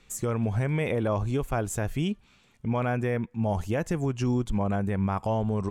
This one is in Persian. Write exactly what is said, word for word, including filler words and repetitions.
بسیار مهم الهی و فلسفی، مانند ماهیت وجود، مانند مقام و